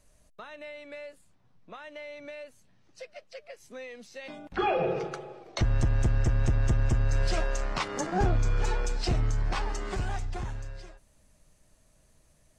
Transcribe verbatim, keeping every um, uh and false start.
My name is, my name is Chicka Chicka Slim Shady. Go!